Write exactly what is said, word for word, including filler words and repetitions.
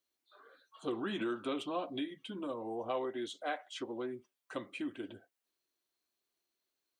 The reader does not need to know how it is actually computed.